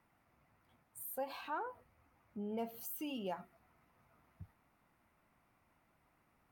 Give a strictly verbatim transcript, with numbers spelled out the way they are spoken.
صحة نفسية.